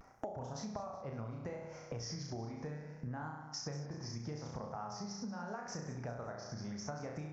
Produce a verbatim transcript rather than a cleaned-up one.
Όπως σας είπα, εννοείται, εσείς μπορείτε να στέλνετε τις δικές σας προτάσεις, να αλλάξετε την κατάταξη της λίστας, γιατί